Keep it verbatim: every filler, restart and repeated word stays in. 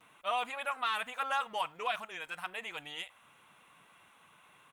เออพี่ไม่ต้องมาแล้วพี่ก็เลิกบ่นด้วยคนอื่นอาจจะทำได้ดีกว่านี้